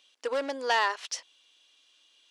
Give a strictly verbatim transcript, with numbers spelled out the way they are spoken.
The women laughed.